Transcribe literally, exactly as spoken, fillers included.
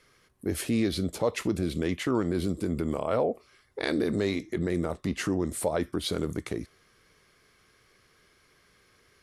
if he is in touch with his nature and isn't in denial, and it may, it may not be true in five percent of the case.